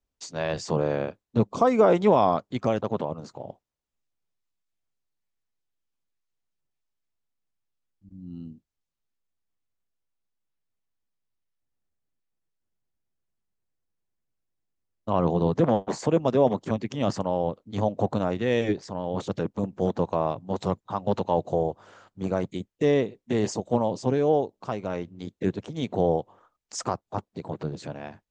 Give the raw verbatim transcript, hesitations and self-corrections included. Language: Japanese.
ですね、それ。で海外には行かれたことあるんですか？うん。なるほど。でも、それまではもう基本的には、その、日本国内で、その、おっしゃったように文法とか、もうちょっと単語とかをこう、磨いていって、で、そこの、それを海外に行ってるときに、こう、使ったってことですよね。